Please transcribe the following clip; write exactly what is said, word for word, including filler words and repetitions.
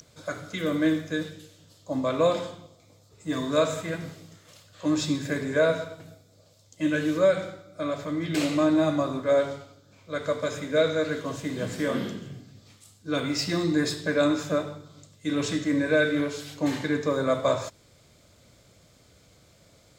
activamente, con valor y audacia, con sinceridad, en ayudar a la familia humana a madurar la capacidad de reconciliación, la visión de esperanza y los itinerarios concretos de la paz.